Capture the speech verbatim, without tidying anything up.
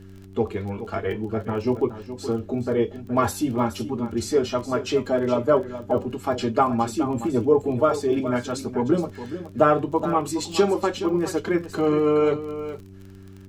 tokenul care guverna jocul, să cumpere masiv la început în pre-sale și acum cei care îl aveau au putut face dump masiv, în fine, vor cumva să elimine această problemă, dar după cum am zis, ce mă face pe mine să cred că